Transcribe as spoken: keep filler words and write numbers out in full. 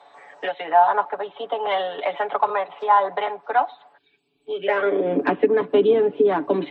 Los ciudadanos que visiten el, el centro comercial Brent Cross irán a hacer una experiencia como si